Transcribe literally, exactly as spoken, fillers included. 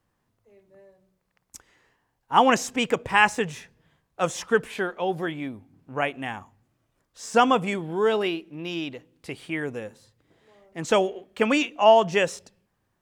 Amen. I want to speak a passage of Scripture over you right now. Some of you really need to hear this. And so can we all just